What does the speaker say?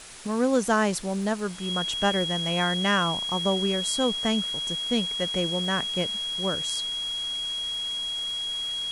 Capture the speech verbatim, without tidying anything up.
Marilla's eyes will never be much better than they are now, although we are so thankful to think that they will not get worse.